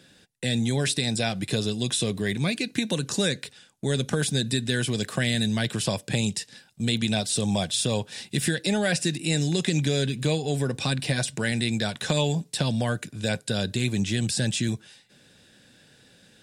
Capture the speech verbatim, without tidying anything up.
and yours stands out because it looks so great. It might get people to click, where the person that did theirs with a crayon in Microsoft Paint, maybe not so much. So if you're interested in looking good, go over to podcast branding dot co. Tell Mark that uh, Dave and Jim sent you.